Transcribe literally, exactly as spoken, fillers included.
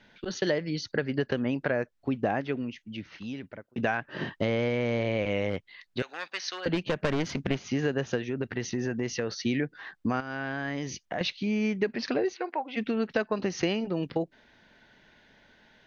que você leve isso para a vida também, para cuidar de algum tipo de filho, para cuidar é, de alguma pessoa ali que apareça e precisa dessa ajuda, precisa desse auxílio. Mas acho que deu para esclarecer um pouco de tudo que está acontecendo, um pouco